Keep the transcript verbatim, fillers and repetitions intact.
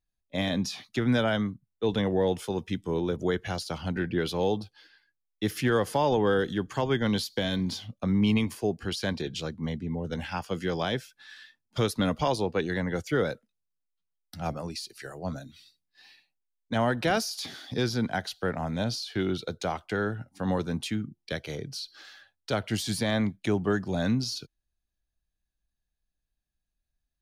And given that I'm building a world full of people who live way past one hundred years old, if you're a follower, you're probably going to spend a meaningful percentage, like maybe more than half of your life postmenopausal, but you're going to go through it, um, at least if you're a woman. Now, our guest is an expert on this, who's a doctor for more than two decades, Doctor Suzanne Gilbert-Lenz.